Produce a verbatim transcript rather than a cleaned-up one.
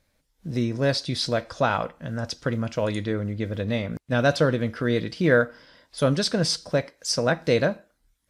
the list, you select cloud, and that's pretty much all you do, and you give it a name. Now that's already been created here, so I'm just going to click select data,